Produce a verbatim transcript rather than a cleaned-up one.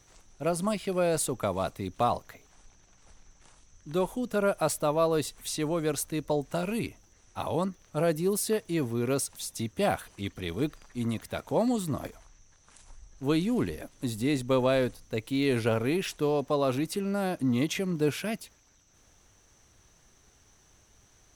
размахивая суковатой палкой. До хутора оставалось всего версты полторы, а он родился и вырос в степях и привык и не к такому зною. В июле здесь бывают такие жары, что положительно нечем дышать.